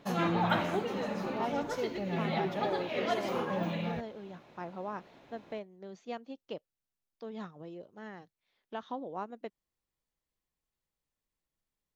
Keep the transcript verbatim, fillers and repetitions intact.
ว่าที่ชื่อเป็นอะไรอ่ะเออก็ใช่ก็เลยเอออยากไปเพราะว่ามันเป็นมิวเซียมที่เก็บตัวอย่างไว้เยอะมากแล้วเขาบอกว่ามันเป็น